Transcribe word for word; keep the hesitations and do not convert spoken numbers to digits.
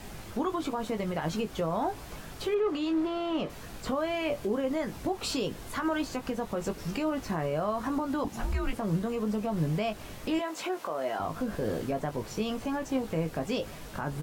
물어보시고 하셔야 됩니다. 아시겠죠? 칠육이이 님, 저의 올해는 복싱 삼월에 시작해서 벌써 구 개월 차예요. 한 번도 삼 개월 이상 운동해 본 적이 없는데 일 년 채울 거예요. 흐흐. 여자 복싱 생활체육대회까지 가서